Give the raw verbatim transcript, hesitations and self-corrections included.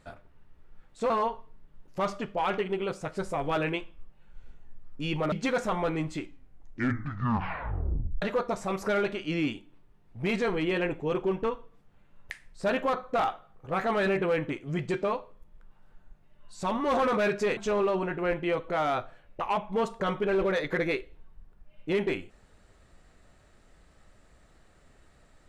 so first పాలిటెక్నిక్లో success అవ్వాలని ఈ మన విద్యకు సంబంధించి సరికొత్త సంస్కరణలకి ఇది బీజం వేయాలని కోరుకుంటూ సరికొత్త రకమైనటువంటి విద్యతో సమ్మోహన పరిచే విషయంలో ఉన్నటువంటి యొక్క టాప్ మోస్ట్ కంపెనీలు కూడా ఇక్కడికి ఏంటి